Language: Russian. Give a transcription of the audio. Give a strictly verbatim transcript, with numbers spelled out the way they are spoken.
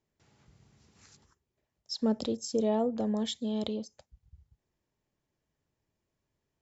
смотреть сериал домашний арест